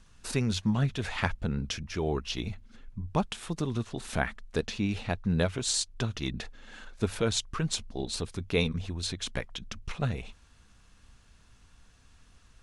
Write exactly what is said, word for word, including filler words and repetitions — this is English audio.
Things might have happened to Georgie, but for the little fact that he had never studied the first principles of the game he was expected to play.